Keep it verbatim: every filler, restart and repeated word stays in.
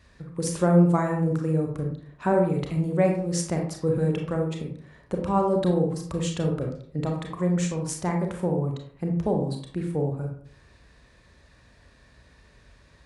It was thrown violently open. Hurried and irregular steps were heard approaching. The parlour door was pushed open, and Doctor Grimshaw staggered forward and paused before her.